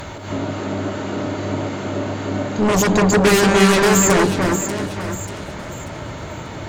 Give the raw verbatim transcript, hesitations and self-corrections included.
Может, у тебя иные леса?